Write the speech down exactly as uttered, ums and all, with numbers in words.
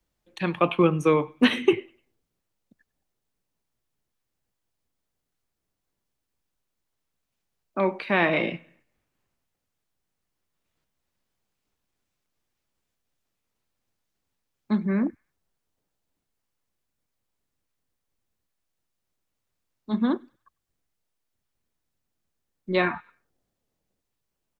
Temperaturen so. Okay. Mhm. Mhm. Ja.